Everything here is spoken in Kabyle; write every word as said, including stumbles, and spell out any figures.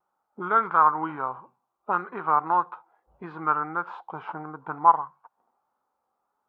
Llan daɣen wiyaḍ am Evernote izemren ad t-sqedcen medden merra.